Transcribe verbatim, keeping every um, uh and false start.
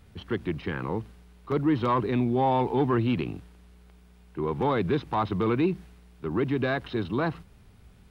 restricted channel could result in wall overheating. To avoid this possibility, the Rigidex is left